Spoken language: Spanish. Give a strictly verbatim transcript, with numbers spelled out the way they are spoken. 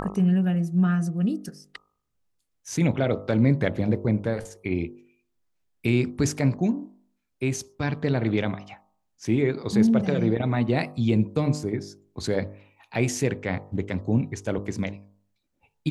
que tienen lugares más bonitos. Sí, no, claro, totalmente. Al final de cuentas, eh, eh, pues Cancún es parte de la Riviera Maya, ¿sí? O sea, es parte de la Riviera Maya y entonces, o sea, ahí cerca de Cancún está lo que es Mérida.